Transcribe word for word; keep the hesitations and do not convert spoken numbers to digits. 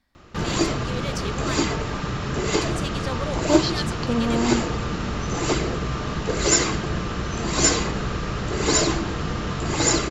기회를 제공하는 전 세계적으로 꽃피나 선택이 됩니다.